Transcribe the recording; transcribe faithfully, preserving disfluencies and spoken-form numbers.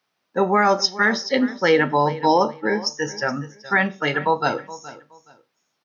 The world's first inflatable bulletproof system for inflatable boats.